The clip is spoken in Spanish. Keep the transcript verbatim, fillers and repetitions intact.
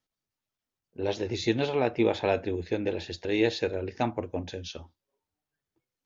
Las decisiones relativas a la atribución de las estrellas se realizan por consenso.